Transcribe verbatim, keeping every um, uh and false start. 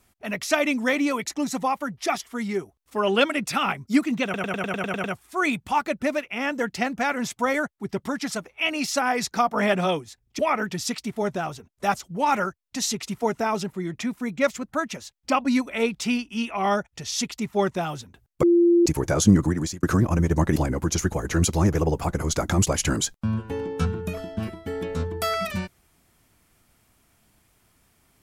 An exciting radio-exclusive offer just for you. For a limited time, you can get a, a free Pocket Pivot and their ten-pattern sprayer with the purchase of any size Copperhead hose. Water to sixty-four thousand dollars. That's water to sixty-four thousand dollars for your two free gifts with purchase. W A T E R to sixty-four thousand dollars. sixty-four thousand dollars. You agree to receive recurring automated marketing line. No purchase required. Terms apply. Available at pocket host dot com slash terms.